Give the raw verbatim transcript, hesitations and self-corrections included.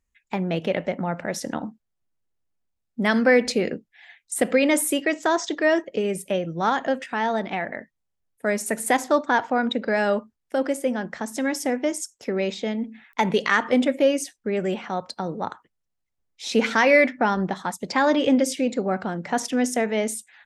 and make it a bit more personal. Number two, Sabrina's secret sauce to growth is a lot of trial and error. For a successful platform to grow, focusing on customer service, curation, and the app interface really helped a lot. She hired from the hospitality industry to work on customer service,